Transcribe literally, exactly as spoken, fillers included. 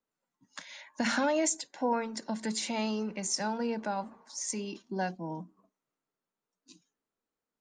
The highest point of the chain is only above sea level.